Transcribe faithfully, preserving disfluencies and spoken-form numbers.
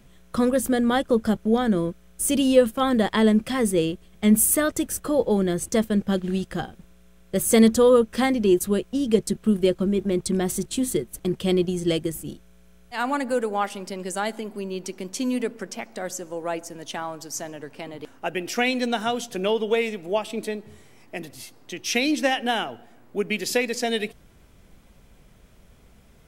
Congressman Michael Capuano, City Year founder Alan Kaze, and Celtics co-owner Stefan Pagluica. The senatorial candidates were eager to prove their commitment to Massachusetts and Kennedy's legacy. I want to go to Washington because I think we need to continue to protect our civil rights in the challenge of Senator Kennedy. I've been trained in the House to know the way of Washington, and to change that now would be to say to Senator